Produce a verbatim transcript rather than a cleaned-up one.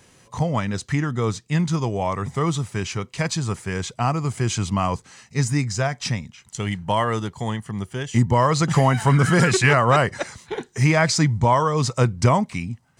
coin as Peter goes into the water, throws a fish hook, catches a fish out of the fish's mouth is the exact change. So he borrowed the coin from the fish? He borrows a coin from the fish. Yeah, right. He actually borrows a donkey